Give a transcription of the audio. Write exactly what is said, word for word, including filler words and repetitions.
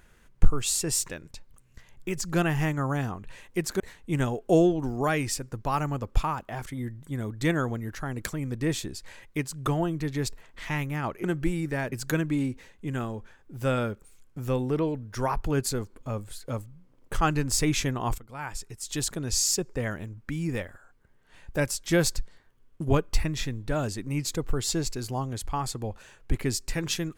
persistent. It's going to hang around. It's good, you know, old rice at the bottom of the pot after your, you know, dinner when you're trying to clean the dishes. It's going to just hang out. It's going to be that, it's going to be, you know, the the little droplets of, of, of condensation off a glass. It's just going to sit there and be there. That's just what tension does. It needs to persist as long as possible because tension